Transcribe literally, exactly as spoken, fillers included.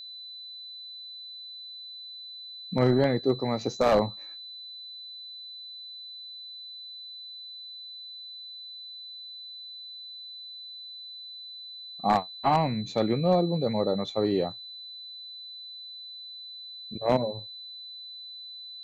Muy bien, ¿y tú cómo has estado? Ah, ah, salió un nuevo álbum de Mora, no sabía. No,